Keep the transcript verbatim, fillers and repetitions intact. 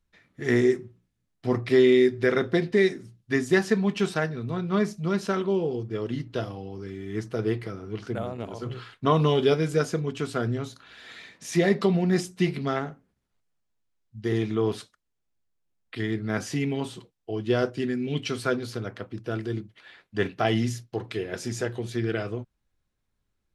Eh, Porque de repente, desde hace muchos años, ¿no? No es, no es algo de ahorita o de esta década, de última No, generación. no. No, no, ya desde hace muchos años, sí hay como un estigma de los que nacimos o ya tienen muchos años en la capital del, del país, porque así se ha considerado,